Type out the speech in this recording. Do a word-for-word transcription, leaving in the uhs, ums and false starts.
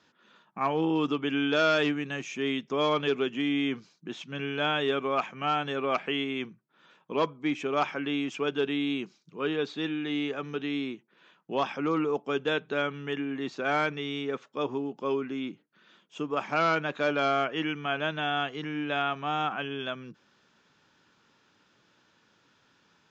أعوذ بالله من الشيطان الرجيم بسم الله الرحمن الرحيم رب اشرح لي صدري ويسر لي أمري واحلل عقدة من لساني يفقه قولي سبحانك لا علم لنا إلا ما علمتنا